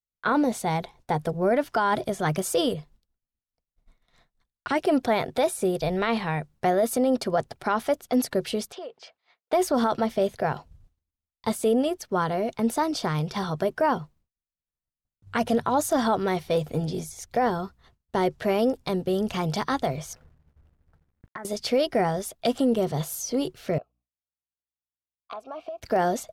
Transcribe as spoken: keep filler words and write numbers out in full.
Amma said that the Word of God is like a seed. I can plant this seed in my heart by listening to what the prophets and scriptures teach. This will help my faith grow. A seed needs water and sunshine to help it grow. I can also help my faith in Jesus grow by praying and being kind to others. As a tree grows, it can give us sweet fruit. As my faith grows,